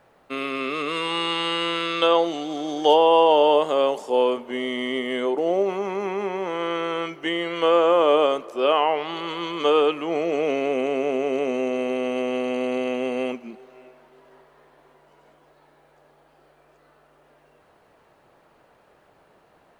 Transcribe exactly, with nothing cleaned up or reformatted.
إن الله خبير بما تعملون